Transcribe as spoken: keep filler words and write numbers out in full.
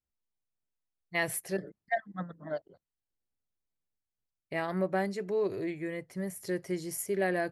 Yani strateji anlamında. Ya ama bence bu e, yönetimin stratejisiyle alakalı